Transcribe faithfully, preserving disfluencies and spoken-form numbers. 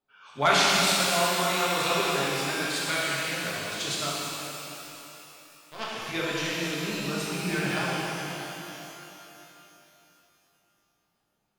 Why should you spend all the money on those other things and then expect to get them? It's just not. If you have a genuine need, let's be there to help.